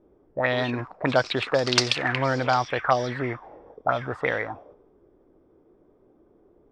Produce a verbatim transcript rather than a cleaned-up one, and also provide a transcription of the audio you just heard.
and conduct your studies and learn about the ecology of this area.